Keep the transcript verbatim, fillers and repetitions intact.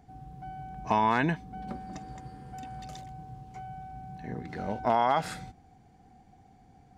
On. There we go. Off.